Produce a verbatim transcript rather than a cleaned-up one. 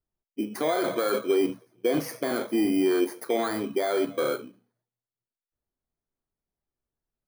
He toured at Berkeley, then spent a few years touring Gary Burton.